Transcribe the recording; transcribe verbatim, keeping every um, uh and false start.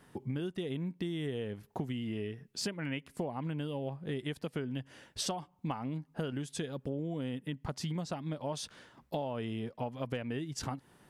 med derinde. Det øh, kunne vi øh, simpelthen ikke få armene ned over øh, efterfølgende. Så mange havde lyst til at bruge øh, et par timer sammen med os og, øh, og, og være med i trans.